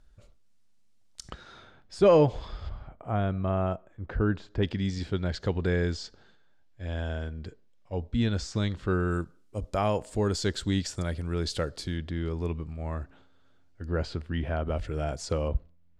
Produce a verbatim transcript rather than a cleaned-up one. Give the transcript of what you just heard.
So I'm uh, encouraged to take it easy for the next couple of days, and I'll be in a sling for about four to six weeks. Then I can really start to do a little bit more aggressive rehab after that. So